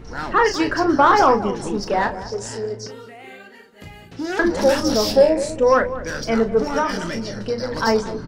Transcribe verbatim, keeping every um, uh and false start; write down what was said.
How did you come by all these, he gasped. He told him the whole story, and of the prophecy given Isaac.